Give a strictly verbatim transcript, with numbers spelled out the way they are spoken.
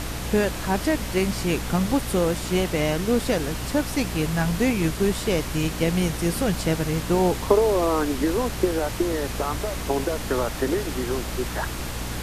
그 타적 정시 강부초 시에 루셜 첩식이 낭도 유구시에 디게미 지손 제버리도 코로나 지손 제가티 담다 돈다 제가 되는 지손 기타